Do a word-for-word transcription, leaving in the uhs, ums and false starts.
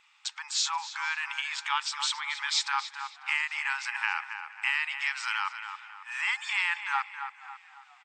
It's been so good, and he's got some swing and miss stuff, and he doesn't have, and he gives it up. Then you end up